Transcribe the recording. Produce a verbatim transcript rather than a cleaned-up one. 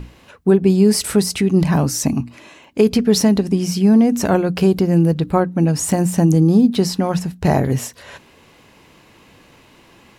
will be used for student housing. eighty percent of these units are located in the department of Seine-Saint-Denis, just north of Paris.